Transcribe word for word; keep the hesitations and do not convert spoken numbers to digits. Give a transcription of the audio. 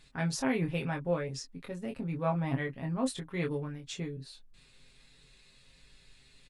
I'm sorry you hate my boys, because they can be well-mannered and most agreeable when they choose.